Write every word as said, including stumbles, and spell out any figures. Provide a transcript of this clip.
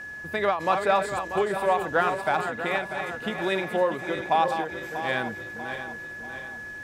The thing about much else is pull your foot off the ground as fast as you can, keep leaning forward with good posture, and